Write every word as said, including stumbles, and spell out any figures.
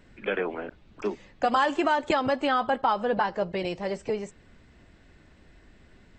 डरे हुए हैं। तो कमाल की बात कि अमित यहाँ पर पावर बैकअप भी नहीं था, जिसकी वजह से